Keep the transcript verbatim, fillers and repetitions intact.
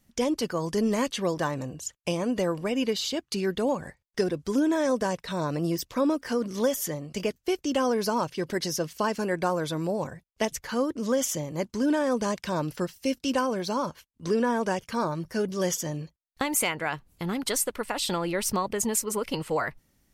Dentigold and natural diamonds. And they're ready to ship to your door. Go to Blue Nile dot com and use promo code LISTEN to get fifty dollars off your purchase of five hundred dollars or more. That's code LISTEN at Blue Nile dot com for fifty dollars off. Blue Nile dot com, code LISTEN. I'm Sandra, and I'm just the professional your small business was looking for.